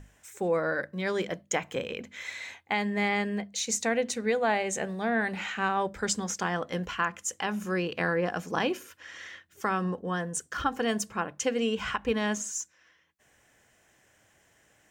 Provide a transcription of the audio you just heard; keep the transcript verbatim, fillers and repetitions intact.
for nearly a decade. And then she started to realize and learn how personal style impacts every area of life, from one's confidence, productivity, happiness.